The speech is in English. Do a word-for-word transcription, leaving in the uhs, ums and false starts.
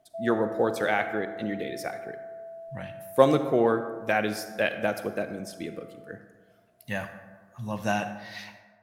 your reports are accurate and your data is accurate. Right. From the core, that is that that's what that means to be a bookkeeper. Yeah, I love that.